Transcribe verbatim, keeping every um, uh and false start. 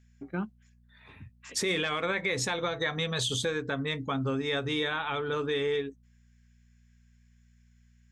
Sí, la verdad que es algo que a mí me sucede también cuando día a día hablo de